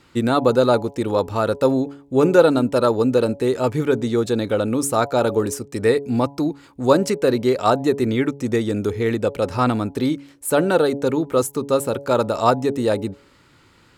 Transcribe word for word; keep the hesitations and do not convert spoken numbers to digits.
ದಿನ ಬದಲಾಗುತ್ತಿರುವ ಭಾರತವು ಒಂದರ ನಂತರ ಒಂದರಂತೆ ಅಭಿವೃದ್ಧಿ ಯೋಜನೆಗಳನ್ನು ಸಾಕಾರಗೊಳಿಸುತ್ತಿದೆ ಮತ್ತು ವಂಚಿತರಿಗೆ ಆದ್ಯತೆ ನೀಡುತ್ತಿದೆ ಎಂದು ಹೇಳಿದ ಪ್ರಧಾನಮಂತ್ರಿ, ಸಣ್ಣ ರೈತರು ಪ್ರಸ್ತುತ ಸರ್ಕಾರದ ಆದ್ಯತೆಯಾಗಿದ್ದು